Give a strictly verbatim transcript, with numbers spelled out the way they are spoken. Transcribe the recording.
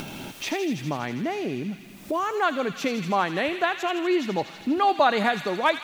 Change my name? Well, I'm not going to change my name. That's unreasonable. Nobody has the right